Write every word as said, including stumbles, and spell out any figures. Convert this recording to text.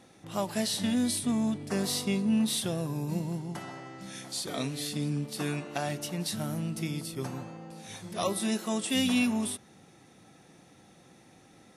抛开世俗的信手，相信真爱天长地久，到最后却一无所